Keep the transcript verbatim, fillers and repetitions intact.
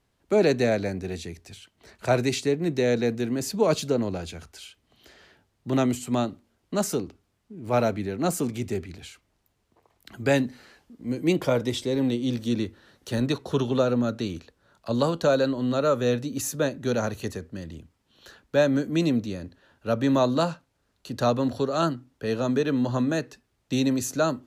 Böyle değerlendirecektir. Kardeşlerini değerlendirmesi bu açıdan olacaktır. Buna Müslüman nasıl varabilir, nasıl gidebilir? Ben mümin kardeşlerimle ilgili kendi kurgularıma değil, Allahu Teala'nın onlara verdiği isme göre hareket etmeliyim. Ben müminim diyen, Rabbim Allah, kitabım Kur'an, peygamberim Muhammed, dinim İslam